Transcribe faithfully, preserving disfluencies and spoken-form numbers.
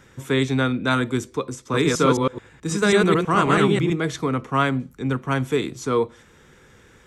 phase and not, not a good place. Okay, so uh, this is not even their prime. Why are you beating Mexico in a prime in their prime phase? So